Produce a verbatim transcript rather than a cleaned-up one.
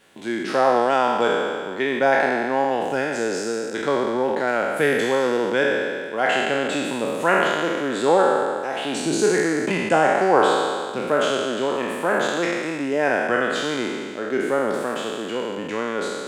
do travel around, but we're getting back into normal things as the, the COVID world kind of fades away a little bit. We're actually coming to you from the French Lick Resort, actually specifically the Pete Dye course, the French Lick Resort in French Lick, Indiana. Brendan Sweeney, our good friend with French Lick Resort, will be joining us